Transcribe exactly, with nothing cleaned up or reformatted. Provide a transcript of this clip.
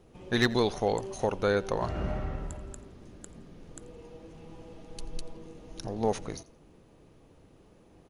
Или был хор, хор до этого? Ловкость.